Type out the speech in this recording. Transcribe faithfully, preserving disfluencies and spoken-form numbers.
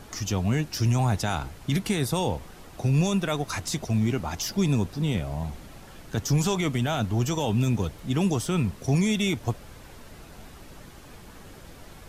규정을 준용하자 이렇게 해서 공무원들하고 같이 공휴일을 맞추고 있는 것뿐이에요. 그러니까 중소기업이나 노조가 없는 곳 이런 곳은 공휴일이 법